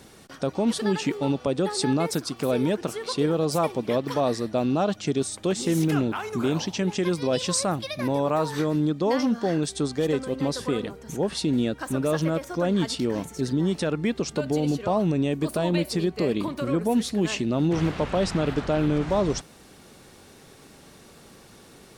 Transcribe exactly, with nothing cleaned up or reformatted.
В таком случае он упадет в семнадцати километрах к северо-западу от базы Даннар через сто семь минут, меньше, чем через два часа. Но разве он не должен полностью сгореть в атмосфере? Вовсе нет. Мы должны отклонить его, изменить орбиту, чтобы он упал на необитаемой территории. В любом случае, нам нужно попасть на орбитальную базу,